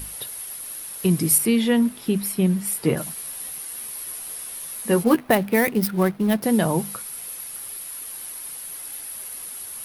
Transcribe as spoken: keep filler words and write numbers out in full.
Indecision keeps him still. The woodpecker is working at an oak.